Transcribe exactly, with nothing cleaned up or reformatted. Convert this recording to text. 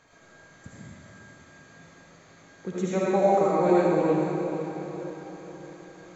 у тебя пол какой уровень?